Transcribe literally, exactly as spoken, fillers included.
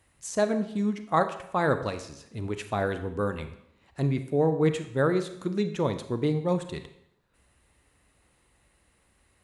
Seven huge arched fireplaces in which fires were burning, and before which various goodly joints were being roasted.